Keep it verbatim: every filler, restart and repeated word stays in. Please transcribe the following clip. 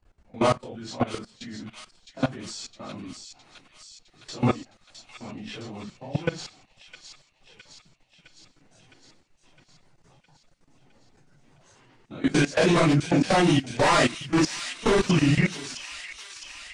laptop decided to have its um, somebody, let me show what the problem is. Now, if there's anyone who can tell me why this totally useless